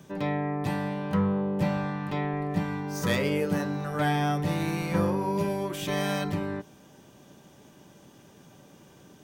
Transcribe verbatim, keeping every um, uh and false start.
Sailing around the